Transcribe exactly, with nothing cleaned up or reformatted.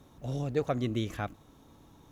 โอ้ด้วยความยินดีครับ